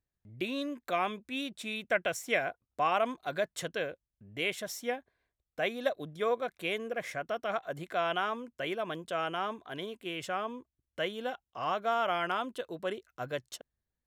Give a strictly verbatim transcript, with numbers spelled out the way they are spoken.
Dean काम्पीचीतटस्य पारम् अगच्छत् देशस्य तैलउद्योगकेन्द्रशततः अधिकानां तैलमञ्चानाम् अनेकेषां तैल आगाराणां च उपरि अगच्छत्।